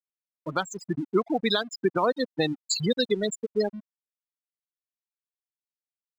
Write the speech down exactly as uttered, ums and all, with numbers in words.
Und was das für die Ökobilanz bedeutet, wenn Tiere gemästet werden?